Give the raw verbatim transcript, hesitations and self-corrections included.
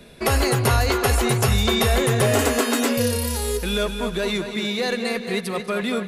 लप गई पियर ने फ्रिज में पड़्यू